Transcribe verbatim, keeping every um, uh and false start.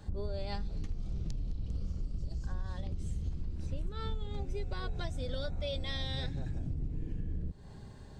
Kuya Alex, si Mama, si Papa, si Lotte na